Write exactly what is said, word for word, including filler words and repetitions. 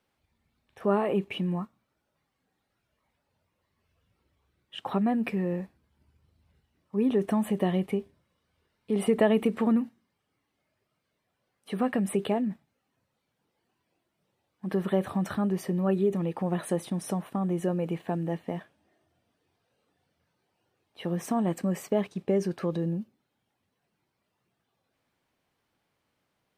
Toi et puis moi. Je crois même que... Oui, le temps s'est arrêté. Il s'est arrêté pour nous. Tu vois comme c'est calme? On devrait être en train de se noyer dans les conversations sans fin des hommes et des femmes d'affaires. Tu ressens l'atmosphère qui pèse autour de nous?